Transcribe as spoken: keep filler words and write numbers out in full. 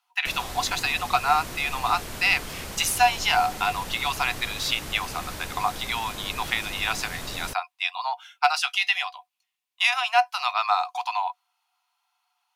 ってる人ももしかしたらいるのかなっていうのもあって、実際じゃあ、あの、起業されてる シーティーオー さんだったりとか、まあ、起業にのフェーズにいらっしゃるエンジニアさんっていうのの話を聞いてみようというふうになったのが、まあ、ことの